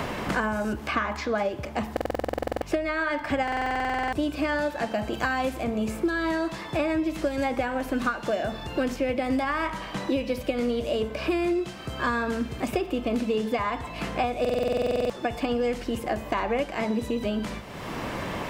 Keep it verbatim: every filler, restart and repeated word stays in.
um, patch-like effect. So now I've cut out details, I've got the eyes and the smile, and I'm just gluing that down with some hot glue. Once you're done that, you're just gonna need a pin, um, a safety pin to be exact, and a rectangular piece of fabric. I'm just using